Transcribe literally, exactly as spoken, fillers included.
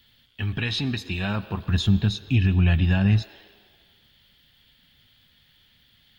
Empresa investigada por presuntas irregularidades